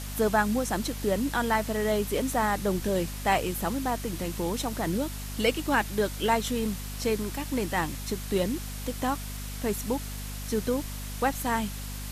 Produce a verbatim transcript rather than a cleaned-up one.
Giờ vàng mua sắm trực tuyến Online Friday diễn ra đồng thời tại sáu mươi ba tỉnh, thành phố trong cả nước. Lễ kích hoạt được livestream trên các nền tảng trực tuyến TikTok, Facebook, YouTube, website.